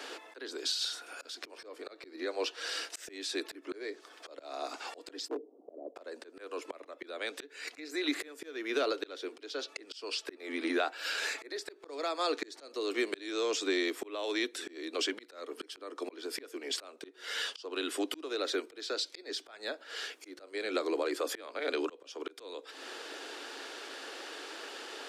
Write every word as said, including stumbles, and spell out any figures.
tres Ds. Así que hemos llegado al final que diríamos C S triple D para, o tres D para, para entendernos más rápidamente, que es diligencia debida a la de las empresas en sostenibilidad. En este programa, al que están todos bienvenidos de Full Audit, eh, nos invita a reflexionar, como les decía hace un instante, sobre el futuro de las empresas en España y también en la globalización, ¿eh? En Europa sobre todo.